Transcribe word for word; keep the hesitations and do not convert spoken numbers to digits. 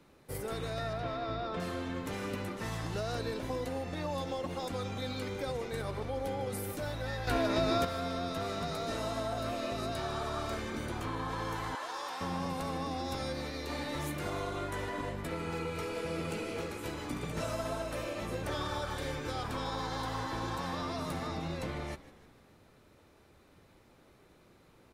سلام لا للحروب ومرحبا بالكون يغمر السلام.